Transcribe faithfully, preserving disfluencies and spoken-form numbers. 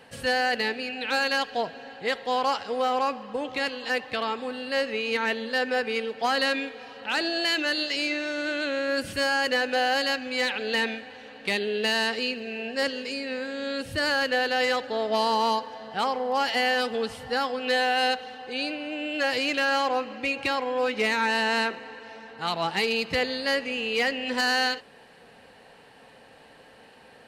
الإنسان من علق اقرأ وربك الأكرم الذي علم بالقلم علم الإنسان ما لم يعلم كلا إن الإنسان ليطغى أن رآه استغنى إن إلى ربك الرجعى أرأيت الذي ينهى